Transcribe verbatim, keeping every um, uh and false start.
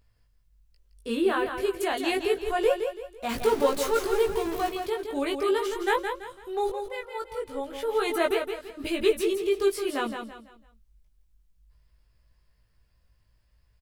এই আর্থিক জালিয়াতির ফলে এত বছর ধরে কোম্পানিটার গড়ে তোলা সুনাম মুহূর্তের মধ্যে ধ্বংস হয়ে যাবে ভেবে চিন্তিত ছিলাম।